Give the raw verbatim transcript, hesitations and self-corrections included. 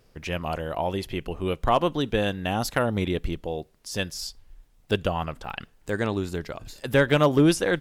or Jim Utter, all these people who have probably been NASCAR media people since the dawn of time. They're going to lose their jobs. They're going to lose their